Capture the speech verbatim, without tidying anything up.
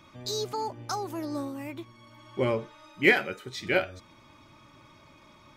evil overlord. Well, yeah, that's what she does.